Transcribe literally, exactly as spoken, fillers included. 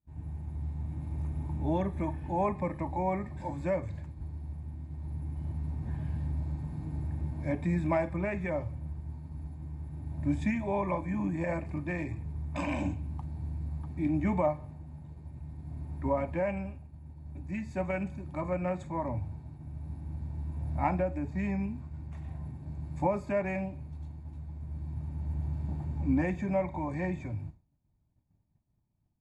All, pro all protocol observed. It is my pleasure to see all of you here today in Juba to attend this seventh Governors Forum under the theme Fostering National Cohesion.